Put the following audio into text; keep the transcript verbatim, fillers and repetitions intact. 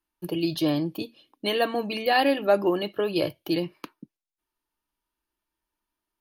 intelligenti nell'ammobiliare il vagone proiettile.